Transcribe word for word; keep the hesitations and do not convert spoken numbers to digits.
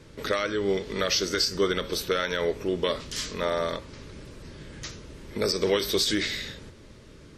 U Kraljevu na šezdeset godina postojanja ovog kluba, na, na zadovoljstvo svih